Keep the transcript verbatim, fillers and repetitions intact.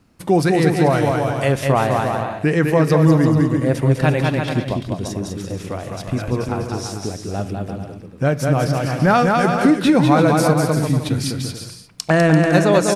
Of course, the air fryer. Air fryer. The air fryers are moving. Air fryer. We can't actually keep up with the sales of air fryers. People are just like loving them. That's nice. Now, now could you highlight some of the features? Um, as I was